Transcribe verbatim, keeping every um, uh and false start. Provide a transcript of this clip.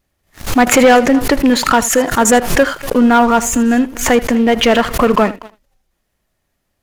Материалдын түп нускасы Азаттык уналгасынын сайтында жарык көргөн.